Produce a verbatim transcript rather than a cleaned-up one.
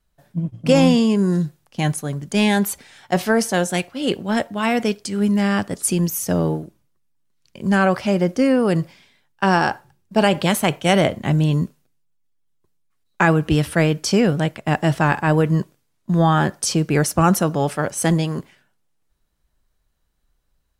mm-hmm. game, canceling the dance. At first I was like, wait, what? Why are they doing that? That seems so not okay to do. And, uh, but I guess I get it. I mean, I would be afraid too. Like if I, I wouldn't want to be responsible for sending